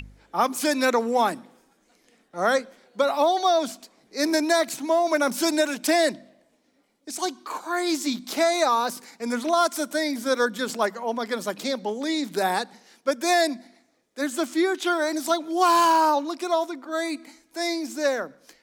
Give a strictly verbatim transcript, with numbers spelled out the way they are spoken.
I'm sitting at a one, all right? But almost in the next moment, I'm sitting at a ten. It's like crazy chaos, and there's lots of things that are just like, oh my goodness, I can't believe that. But then there's the future, and it's like, wow, look at all the great things there.